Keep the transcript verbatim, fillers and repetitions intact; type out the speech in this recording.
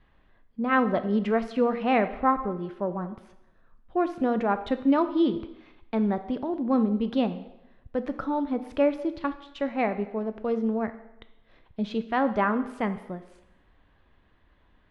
Now let me dress your hair properly for once." Poor Snowdrop took no heed, and let the old woman begin, but the comb had scarcely touched her hair before the poison worked, and she fell down senseless.